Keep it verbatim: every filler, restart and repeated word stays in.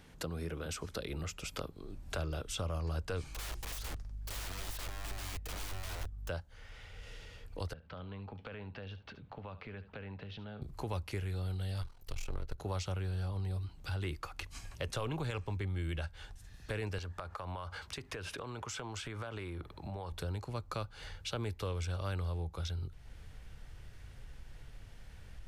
on hirveän suurta innostusta tällä saralla, että, että otetaan niin kuin perinteiset kuvakirjat perinteisinä kuvakirjoina ja tuossa noita kuvasarjoja on jo vähän liikaakin. Että se on niin kuin helpompi myydä perinteisempää kamaa. Sitten tietysti on niin kuin semmoisia välimuotoja, niin kuin vaikka Sami Toivosen ja Aino Havukaisen